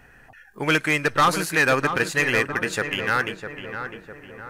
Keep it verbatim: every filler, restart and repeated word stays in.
உங்களுக்கு இந்த ப்ராசஸ்ல ஏதாவது பிரச்சனைகள் ஏற்பட்டுச்சு அப்படின்னா